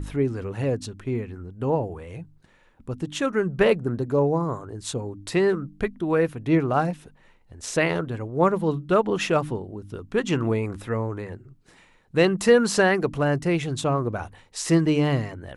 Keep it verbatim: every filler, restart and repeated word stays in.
Three little heads appeared in the doorway, but the children begged them to go on, and so Tim picked away for dear life, and Sam did a wonderful double shuffle with the pigeon wing thrown in. Then Tim sang the plantation song about Cindy Ann that